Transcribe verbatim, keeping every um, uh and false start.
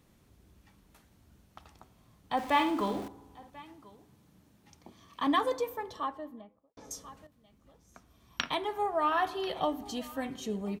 A bangle. A bangle. Another different type of necklace. Type of necklace. And a variety of different jewelry